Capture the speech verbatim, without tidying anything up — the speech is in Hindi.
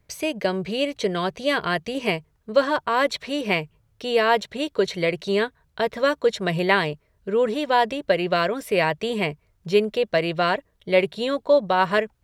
से गंभीर चुनौतियाँ आती हैं, वह आज भी हैं, कि आज भी कुछ लड़कियाँ, अथवा कुछ महिलाएँ, रूढ़िवादी परिवारों से आती हैं, जिनके परिवार, लड़कियों को बाहर